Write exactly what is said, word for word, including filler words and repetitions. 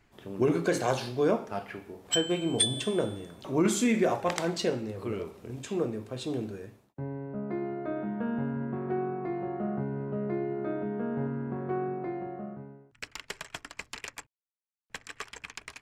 정도. 월급까지 다 주고요? 다 주고. 팔백이면 엄청났네요. 월 수입이 아파트 한 채였네요. 그래요. 엄청났네요. 팔십 년도에.